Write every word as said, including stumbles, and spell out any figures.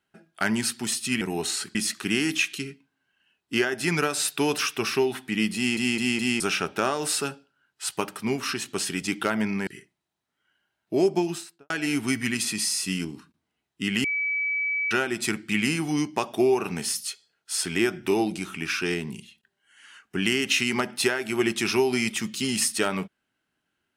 они спустили россыпь к речке, и один раз тот, что шел впереди, зашатался, споткнувшись посреди каменной. Оба устали и выбились из сил, и лежали терпеливую покорность, след долгих лишений. Плечи им оттягивали тяжелые тюки, стянутые.